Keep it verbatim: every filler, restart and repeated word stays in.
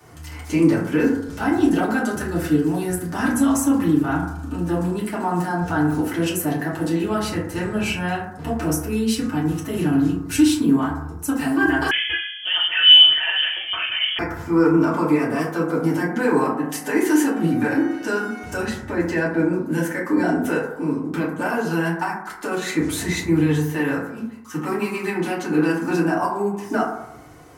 Dzień dobry. Pani droga do tego filmu jest bardzo osobliwa. Dominika Montean-Pańków, reżyserka, podzieliła się tym, że po prostu jej się pani w tej roli przyśniła. Co pani na to? Jak opowiada, to pewnie tak było. Czy to jest osobliwe? To dość, powiedziałabym, zaskakujące, prawda, że aktor się przyśnił reżyserowi. Zupełnie nie wiem dlaczego, dlatego że na ogół, no,